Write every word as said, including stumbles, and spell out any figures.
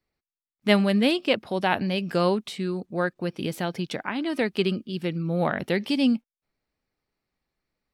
then when they get pulled out and they go to work with the E S L teacher, I know they're getting even more. They're getting